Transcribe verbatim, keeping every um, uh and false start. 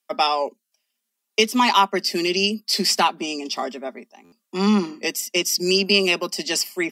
about, it's my opportunity to stop being in charge of everything. Mm. It's it's me being able to just free